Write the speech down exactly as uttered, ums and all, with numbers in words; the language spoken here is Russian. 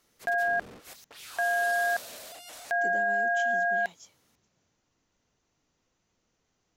ты давай учись блять